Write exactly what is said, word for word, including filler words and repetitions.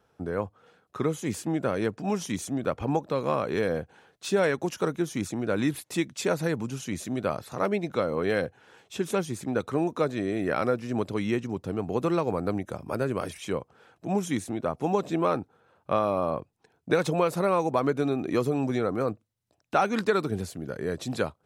인데요. 그럴 수 있습니다. 예, 뿜을 수 있습니다. 밥 먹다가 예, 치아에 고춧가루 낄 수 있습니다. 립스틱 치아 사이에 묻을 수 있습니다. 사람이니까요. 예, 실수할 수 있습니다. 그런 것까지 예, 안아주지 못하고 이해하지 못하면 뭐 하려고 만납니까? 만나지 마십시오. 뿜을 수 있습니다. 뿜었지만 아, 내가 정말 사랑하고 마음에 드는 여성분이라면 따귀를 때려도 괜찮습니다. 예, 진짜